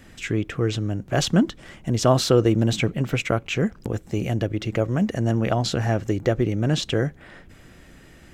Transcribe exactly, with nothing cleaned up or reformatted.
Tourism Investment, and he's also the Minister of Infrastructure with the N W T government. And then we also have the Deputy Minister